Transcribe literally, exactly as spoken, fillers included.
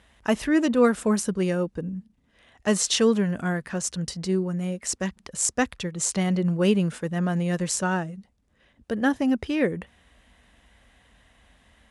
I threw the door forcibly open, as children are accustomed to do when they expect a spectre to stand in waiting for them on the other side, but nothing appeared.